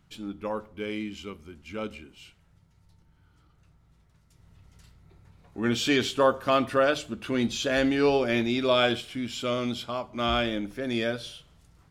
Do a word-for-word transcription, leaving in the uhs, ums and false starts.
In the dark days of the judges. We're going to see a stark contrast between Samuel and Eli's two sons, Hophni and Phinehas.